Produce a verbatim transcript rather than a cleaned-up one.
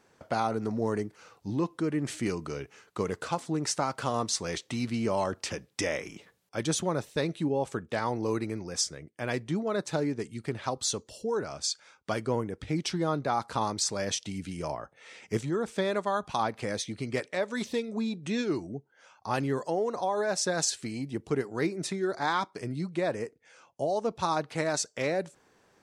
out in the morning, look good and feel good. Go to cufflinks.com slash DVR today. I just want to thank you all for downloading and listening. And I do want to tell you that you can help support us by going to patreon.com slash DVR. If you're a fan of our podcast, you can get everything we do on your own R S S feed. You put it right into your app and you get it. All the podcasts, ad